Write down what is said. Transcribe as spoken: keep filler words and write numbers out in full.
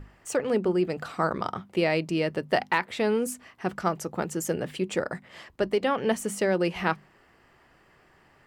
certainly believe in karma, the idea that the actions have consequences in the future, but they don't necessarily have